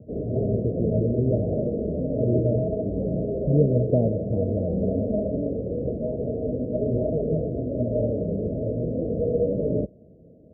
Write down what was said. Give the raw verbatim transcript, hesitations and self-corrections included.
เรื่องการข่าวใหญ่